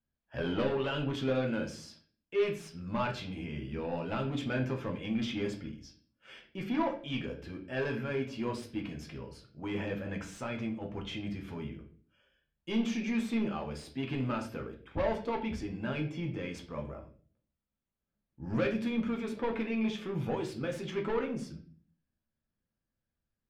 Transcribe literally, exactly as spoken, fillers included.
Hello language learners, it's Marcin here, your language mentor from English Yes Please. If you're eager to elevate your speaking skills, we have an exciting opportunity for you. Introducing our Speaking Mastery twelve Topics in ninety days program. Ready to improve your spoken English through voice message recordings?